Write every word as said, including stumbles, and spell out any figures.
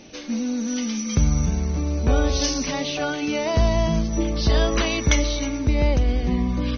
我睁开双眼，想没在身边，